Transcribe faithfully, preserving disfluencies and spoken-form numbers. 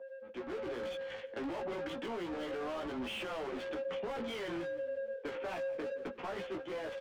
derivatives. And what we'll be doing later on in the show is to plug in the fact that the price of gas